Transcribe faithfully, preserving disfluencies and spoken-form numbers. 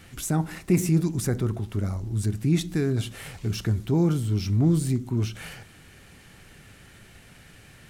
expressão tem sido o setor cultural, os artistas, os cantores, os músicos.